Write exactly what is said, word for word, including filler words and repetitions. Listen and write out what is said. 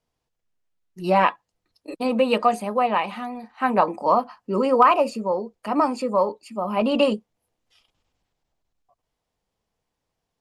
Dạ, nên bây giờ con sẽ quay lại hang hang động của lũ yêu quái đây sư phụ. Cảm ơn sư phụ, sư phụ hãy đi đi.